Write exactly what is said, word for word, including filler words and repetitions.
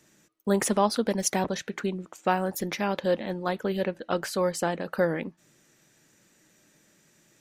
Links have also been established between violence in childhood and likelihood of uxoricide occurring.